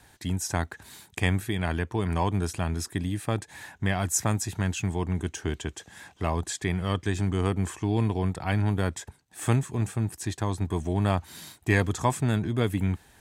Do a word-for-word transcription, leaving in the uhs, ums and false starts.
Dienstag Kämpfe in Aleppo im Norden des Landes geliefert. Mehr als zwanzig Menschen wurden getötet. Laut den örtlichen Behörden flohen rund hundertfünfundfünfzigtausend Bewohner der betroffenen überwiegend